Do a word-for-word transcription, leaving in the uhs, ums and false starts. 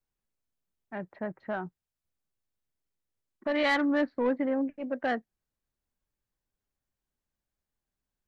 अच्छा अच्छा। पर यार मैं सोच रही हूँ कि पता।